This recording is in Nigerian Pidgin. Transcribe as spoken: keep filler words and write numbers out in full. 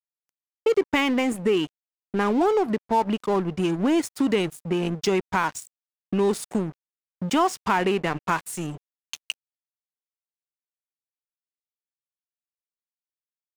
Independence Day na one of the public holiday wey students dey enjoy pass. No school, just parade and party.